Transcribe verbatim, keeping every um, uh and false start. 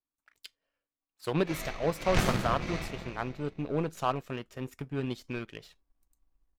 Somit ist der Austausch von Saatgut zwischen Landwirten ohne Zahlung von Lizenzgebühren nicht möglich.